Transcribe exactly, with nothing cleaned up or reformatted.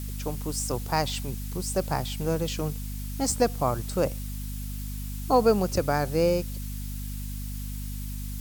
چون پوست و پشم پوست پشمدارشون مثل پالتوه. آب متبرک